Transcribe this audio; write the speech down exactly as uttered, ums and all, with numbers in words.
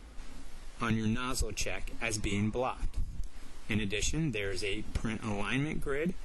on your nozzle check as being blocked. In addition, there is a print alignment grid